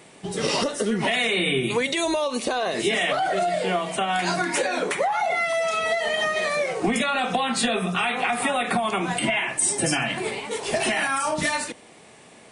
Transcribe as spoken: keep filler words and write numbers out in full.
Hey! We do them all the time. Yeah, we do this shit all the time. Number two! We got a bunch of, I, I feel like calling them cats tonight. Cats.